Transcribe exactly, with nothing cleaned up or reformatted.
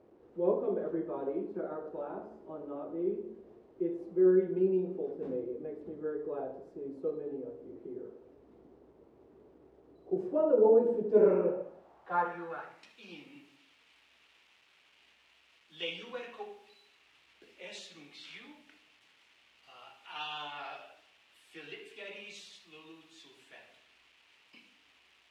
Welcome everybody to our class on Navi. It's very meaningful to me. It makes me very glad to see so many of you here. Kufwala wowe fitir kariwa in le yuerko esrungsju a Philip Garis lulu zu fet.